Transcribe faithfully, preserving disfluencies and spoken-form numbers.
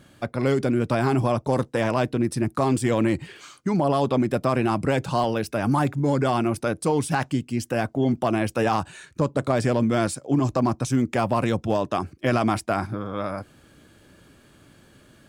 vaikka löytänyt jotain N H L-kortteja ja laittoi niitä sinne kansioon, niin jumalauta mitä tarinaa Brett Hallista ja Mike Modanosta ja Joe Sakicista ja kumppaneista ja totta kai siellä on myös unohtamatta synkkää varjopuolta elämästä.